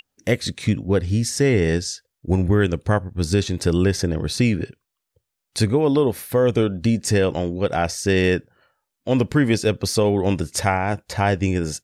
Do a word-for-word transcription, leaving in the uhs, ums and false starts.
execute what he says when we're in the proper position to listen and receive it. To go a little further detail on what I said on the previous episode on the tithe, tithing is